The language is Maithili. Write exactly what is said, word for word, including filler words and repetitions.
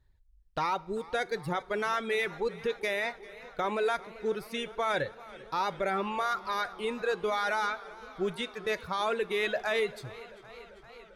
ताबूतक झँपनामे बुद्धकेँ कमलक कुरसी पर आ ब्रह्मा आ इन्द्र द्वारा पूजित देखाओल गेल अछि।